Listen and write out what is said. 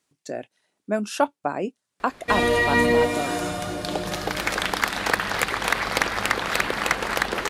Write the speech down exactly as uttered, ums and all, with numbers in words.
mewn siopau ac archfarchnadau.